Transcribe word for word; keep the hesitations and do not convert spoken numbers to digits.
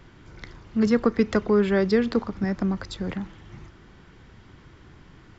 где купить такую же одежду как на этом актере